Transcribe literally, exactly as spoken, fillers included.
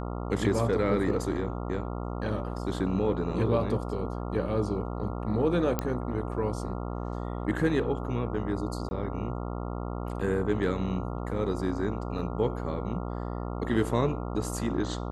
Und jetzt Ferrari, also ihr, ja. Ja. Das ist in Modena. Ihr wart doch dort. Ja, also. Und Modena könnten wir crossen. Wir können ja auch, guck mal, wenn wir sozusagen, äh, wenn wir am Gardasee sind und dann Bock haben, okay, wir fahren, das Ziel ist